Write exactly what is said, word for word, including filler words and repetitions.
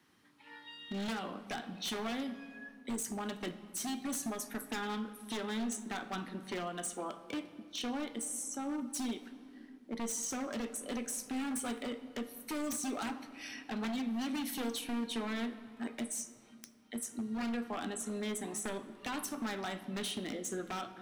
Know that joy is one of the deepest, most profound feelings that one can feel in this world. It, joy is so deep. It is so, it, ex, it expands, like it, it fills you up. And when you really feel true joy, like it's, it's wonderful and it's amazing. So that's what my life mission is, is about